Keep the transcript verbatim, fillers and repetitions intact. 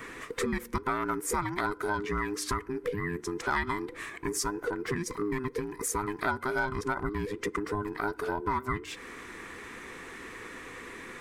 to lift the ban on selling alcohol during certain periods in Thailand. In some countries, limiting selling alcohol is not related to controlling alcohol beverage.